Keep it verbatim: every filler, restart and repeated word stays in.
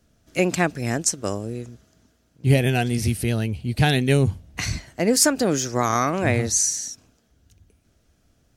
incomprehensible. You, you had an uneasy feeling. You kind of knew. I knew something was wrong. Uh-huh. I just,